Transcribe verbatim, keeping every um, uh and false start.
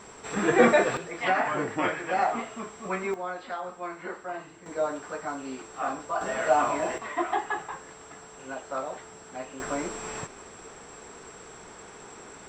Exactly. Yeah. When you want to chat with one of your friends, you can go and click on the Friends button down here. Isn't that subtle? Nice and clean.